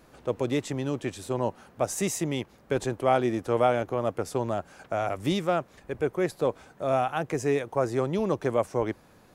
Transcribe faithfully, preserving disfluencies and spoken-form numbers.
Dopo dieci minuti ci sono bassissimi percentuali di trovare ancora una persona uh, viva, e per questo uh, anche se quasi ognuno che va fuori